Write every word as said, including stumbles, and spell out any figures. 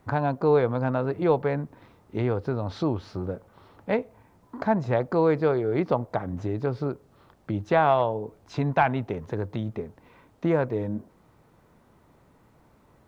看看各位有没有看到这右边也有这种素食的，哎，看起来各位就有一种感觉，就是比较清淡一点，这个第一点。第二点，